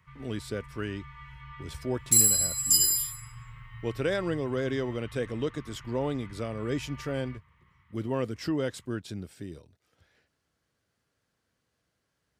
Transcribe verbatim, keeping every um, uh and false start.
set free was fourteen and a half years. Well, today on Ringler Radio, we're going to take a look at this growing exoneration trend with one of the true experts in the field.